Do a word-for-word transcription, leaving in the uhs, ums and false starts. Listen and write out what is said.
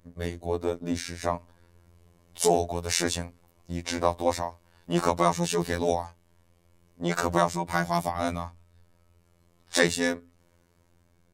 美国的历史上做过的事情你知道多少？你可不要说修铁路啊，你可不要说排华法案啊，这些